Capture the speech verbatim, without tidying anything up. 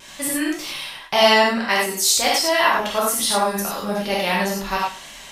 ähm, als jetzt Städte, aber trotzdem schauen wir uns auch immer wieder gerne so ein paar